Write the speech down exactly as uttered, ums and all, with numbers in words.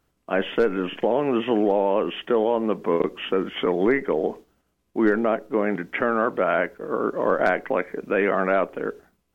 I said, as long as the law is still on the books, that it's illegal, we are not going to turn our back or, or act like they aren't out there.